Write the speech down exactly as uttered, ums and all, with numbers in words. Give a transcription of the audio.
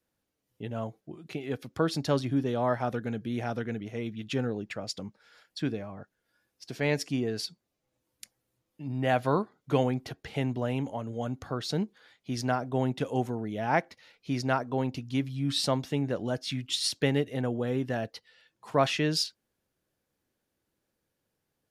You know, if a person tells you who they are, how they're going to be, how they're going to behave, you generally trust them. It's who they are. Stefanski is never going to pin blame on one person. He's not going to overreact. He's not going to give you something that lets you spin it in a way that crushes